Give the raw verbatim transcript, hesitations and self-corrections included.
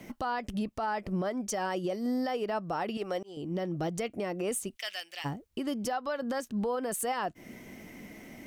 Pot ಗಿಪಾಟ್ ಮಂಚ ಎಲ್ಲ ಇರ ಬಾಡಿಗೆ ಮನಿ ನನ್ ಬಜೆಟ್ನ್ಯಾಗೆ ಸಿಕ್ಕದಂದ್ರ ಇದು ಜಬರ್ದಸ್ತ್ ಬೋನಸ್ಸೇ ಆತ್.